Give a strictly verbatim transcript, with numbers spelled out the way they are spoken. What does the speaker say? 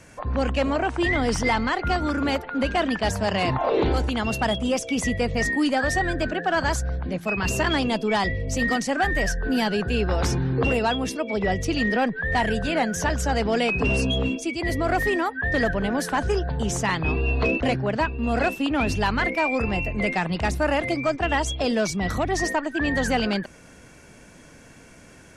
Porque Morro Fino es la marca gourmet de Cárnicas Ferrer. Cocinamos para ti exquisiteces cuidadosamente preparadas de forma sana y natural, sin conservantes ni aditivos. Prueba nuestro pollo al chilindrón, carrillera en salsa de boletus. Si tienes Morro Fino, te lo ponemos fácil y sano. Recuerda, Morro Fino es la marca gourmet de Cárnicas Ferrer que encontrarás en los mejores establecimientos de alimentos.